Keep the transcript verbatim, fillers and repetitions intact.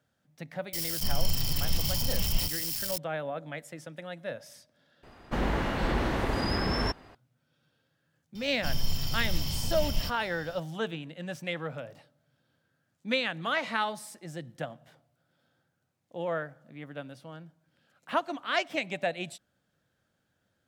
To covet your neighbor's house might look like this. Your internal dialogue might say something like this. Man, I am so tired of living in this neighborhood. Man, my house is a dump. Or, have you ever done this one? How come I can't get that H?